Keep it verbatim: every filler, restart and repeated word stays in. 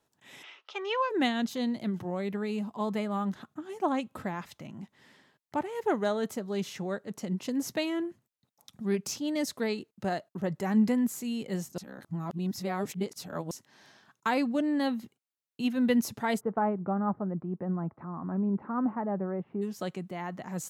Can you imagine embroidery all day long? I like crafting, but I have a relatively short attention span. Routine is great, but redundancy is the... I wouldn't have even been surprised if I had gone off on the deep end like Tom. I mean, Tom had other issues, like a dad that has